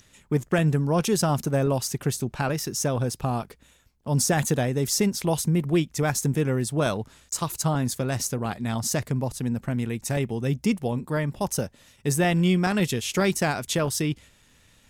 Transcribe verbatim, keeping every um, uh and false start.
With Brendan Rodgers after their loss to Crystal Palace at Selhurst Park on Saturday. They've since lost midweek to Aston Villa as well. Tough times for Leicester right now, second bottom in the Premier League table. They did want Graham Potter as their new manager, straight out of Chelsea.